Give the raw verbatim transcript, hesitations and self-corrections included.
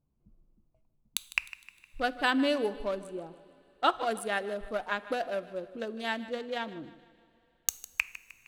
Ƒe kamee wòxɔ zia? Exɔ zia le ƒe akpe eve kple wuiadrelia me.